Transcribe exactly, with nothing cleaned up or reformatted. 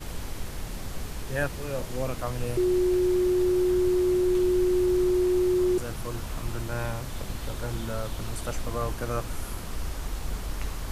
يا اخويا اخبارك عامل ايه؟ زي الفل الحمد لله. شغال في المستشفى بقى وكده.